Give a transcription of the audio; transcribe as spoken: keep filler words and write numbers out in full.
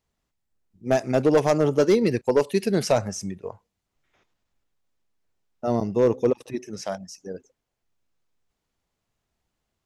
Medal of Honor'da değil miydi? Call of Duty'nin sahnesi miydi o? Tamam, doğru, Call of Duty'nin sahnesiydi, evet.